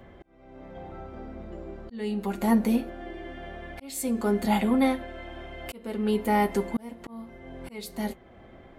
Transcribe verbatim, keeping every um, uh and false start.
Lo importante es encontrar una que permita a tu cuerpo estar